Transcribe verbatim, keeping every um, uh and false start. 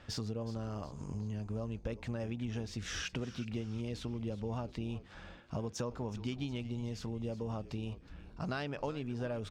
sú zrovna nejak veľmi pekné, vidíš, že si v štvrti, kde nie sú ľudia bohatí, alebo celkovo v dedine, kde nie sú ľudia bohatí. A najmä oni vyzerajú